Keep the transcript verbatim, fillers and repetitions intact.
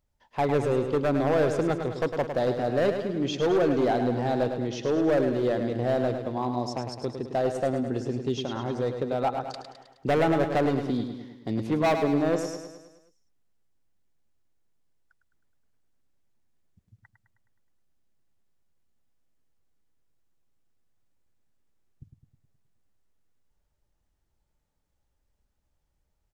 حاجة زي كده، ان هو يرسم لك الخطة بتاعتها، لكن مش هو اللي يعلمها لك، مش هو اللي يعملها لك بمعنى صح. كنت انت عايز تعمل برزنتيشن او حاجة زي كده، لا ده اللي انا بتكلم فيه، ان في بعض الناس